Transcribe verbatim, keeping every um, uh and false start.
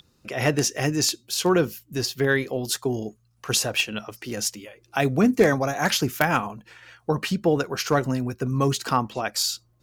I had this, I had this sort of this very old school perception of P S D A. I went there and what I actually found were people that were struggling with the most complex